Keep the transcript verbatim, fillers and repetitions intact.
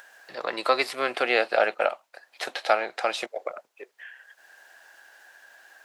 だからにかげつぶんとりあえずあるから、ちょっと楽しもうかなって